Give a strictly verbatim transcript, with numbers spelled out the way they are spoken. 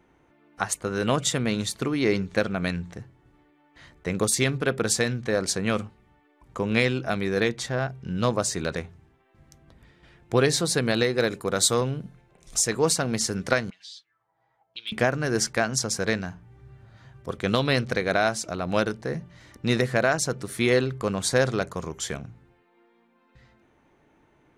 Hasta de noche me instruye internamente. Tengo siempre presente al Señor. Con Él a mi derecha no vacilaré. Por eso se me alegra el corazón, se gozan mis entrañas, y mi carne descansa serena, porque no me entregarás a la muerte, ni dejarás a tu fiel conocer la corrupción.